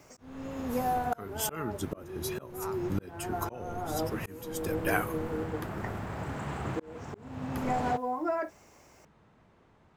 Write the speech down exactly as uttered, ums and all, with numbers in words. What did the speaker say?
Concerns about his health led to calls for him to step down.